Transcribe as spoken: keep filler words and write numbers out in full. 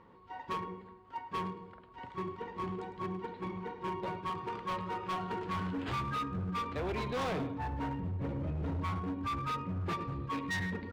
Hey, what are you doing?